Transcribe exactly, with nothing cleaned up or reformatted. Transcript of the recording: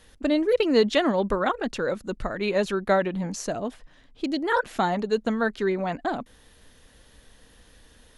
But in reading the general barometer of the party as regarded himself, he did not find that the mercury went up.